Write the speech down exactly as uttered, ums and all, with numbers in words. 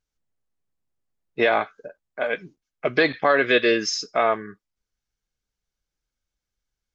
Yeah. A, a big part of it is um,